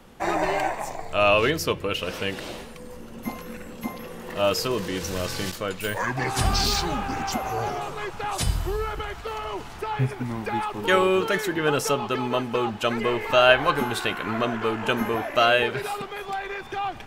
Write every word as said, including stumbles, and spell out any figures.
Uh, we can still push, I think. Uh, still a beads in the last team fight, Jay. Yo, thanks for giving us sub to Mumbo Jumbo five. Welcome to Mistake Mumbo Jumbo five.